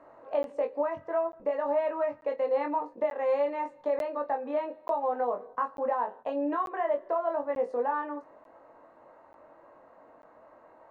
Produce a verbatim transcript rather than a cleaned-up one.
el secuestro de dos héroes que tenemos de rehenes, que vengo también con honor a jurar en nombre de todos los venezolanos